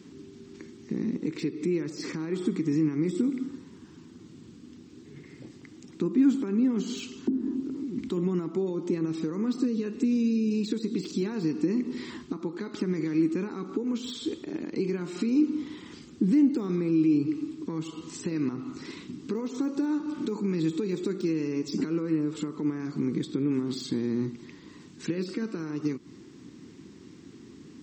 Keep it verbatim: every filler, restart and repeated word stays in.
ε, εξαιτίας της χάρης του και της δύναμής του, το οποίο σπανίως τολμώ να πω ότι αναφερόμαστε, γιατί ίσως επισκιάζεται από κάποια μεγαλύτερα, από όμως ε, η Γραφή δεν το αμελεί ως θέμα. Πρόσφατα το έχουμε ζεστό, γι' αυτό και έτσι καλό είναι όσο ακόμα έχουμε και στο νου μας ε, φρέσκα τα γεγονότα